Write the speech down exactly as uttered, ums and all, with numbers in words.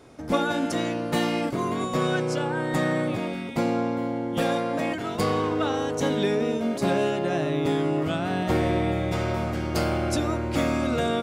ความจริงในหัวใจยังไม่รู้ว่าจะลืมเธอได้อย่างไรทุกคืนและ